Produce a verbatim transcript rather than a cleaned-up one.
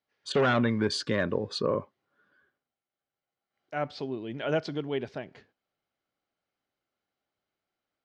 surrounding this scandal. So, absolutely, no, that's a good way to think.